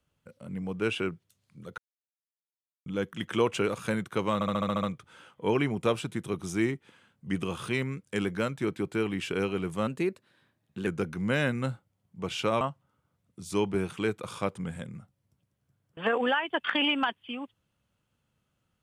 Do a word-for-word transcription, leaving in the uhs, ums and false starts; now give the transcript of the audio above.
אני מודה שלקלוט שאכן התכוון, אורלי, מוטב שתתרכזי בדרכים אלגנטיות יותר להישאר רלוונטית, לדגמן בשעה, זו בהחלט אחת מהן. ואולי תתחילי מהציוט